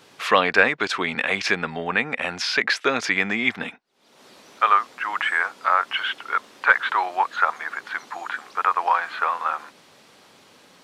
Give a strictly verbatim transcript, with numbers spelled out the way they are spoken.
Friday between eight in the morning and six thirty in the evening. Hello, George here. Uh, just uh, text or WhatsApp me if it's important, but otherwise I'll... Um